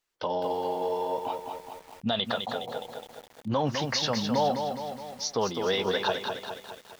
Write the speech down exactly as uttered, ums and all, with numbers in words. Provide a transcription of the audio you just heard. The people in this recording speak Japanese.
と何かこうノンフィクションのストーリーを英語で書いて